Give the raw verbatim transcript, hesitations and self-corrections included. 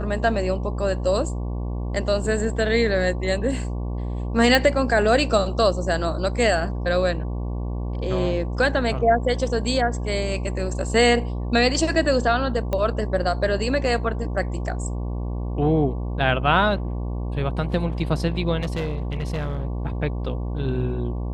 tormenta me dio un poco de tos, entonces es terrible, ¿me entiendes? Imagínate con calor y con tos, o sea, no, no queda, pero bueno. No, Eh, cuéntame, ¿qué no. has hecho estos días? ¿Qué, qué te gusta hacer? Me habías dicho que te gustaban los deportes, ¿verdad? Pero dime qué deportes practicas. Uh, la verdad, soy bastante multifacético en ese, en ese aspecto.